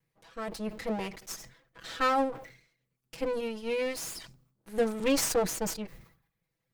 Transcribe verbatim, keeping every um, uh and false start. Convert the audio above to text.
How do you connect? How can you use the resources you've